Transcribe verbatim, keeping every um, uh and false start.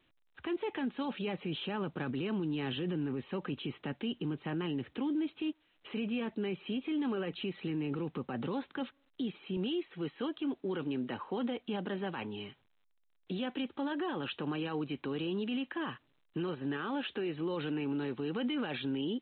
В конце концов, я освещала проблему неожиданно высокой частоты эмоциональных трудностей среди относительно малочисленной группы подростков из семей с высоким уровнем дохода и образования. Я предполагала, что моя аудитория невелика, но знала, что изложенные мной выводы важны